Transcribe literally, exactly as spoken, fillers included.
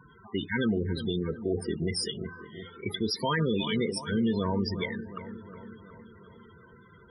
The animal has been reported missing. It was finally in its owner's arms again.